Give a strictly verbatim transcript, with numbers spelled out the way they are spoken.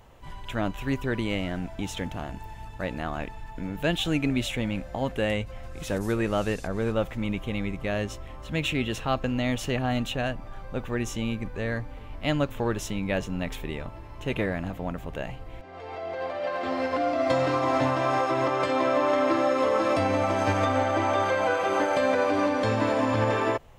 It's around three thirty a m Eastern Time right now. I, I'm eventually going to be streaming all day because I really love it. I really love communicating with you guys. So make sure you just hop in there, say hi in chat. Look forward to seeing you there, and look forward to seeing you guys in the next video. Take care and have a wonderful day.